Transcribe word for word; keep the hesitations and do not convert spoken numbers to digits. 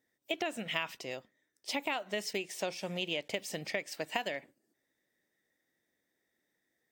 It doesn't have to. Check out this week's social media tips and tricks with Heather.